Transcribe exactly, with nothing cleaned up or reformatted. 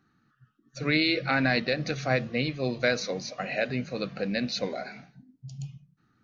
Three unidentified naval vessels are heading for the peninsula.